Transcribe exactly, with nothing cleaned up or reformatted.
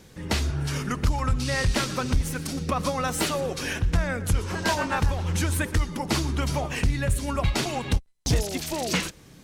Le colonel galvanise ses troupes avant l'assaut. Un, deux, en avant, je sais que beaucoup devant, ils laisseront leur peau. J'ai ce qu'il faut.